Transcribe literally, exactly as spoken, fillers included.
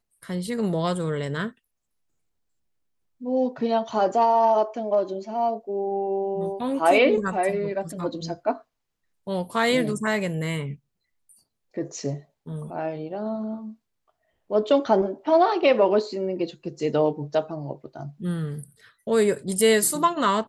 간식은 뭐가 좋을래나? 뭐, 그냥 과자 같은 거 좀 뭐 사고, 뻥튀기 과일? 같은 과일 것도 같은 거 좀 사고. 살까? 어, 과일도 응, 사야겠네. 그치. 응. 과일이랑, 뭐 좀 간, 편하게 먹을 수 있는 게 좋겠지. 너무 복잡한 거보단. 음. 어, 여- 이제 수박